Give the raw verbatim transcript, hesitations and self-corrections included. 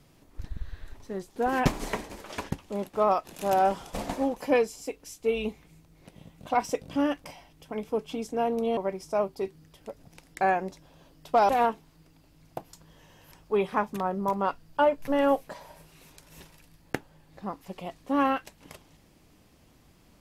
So there's that. We've got the Walker's sixty classic pack, twenty-four cheese and onion, already salted, and twelve. Yeah. We have my Mama oat milk. Can't forget that.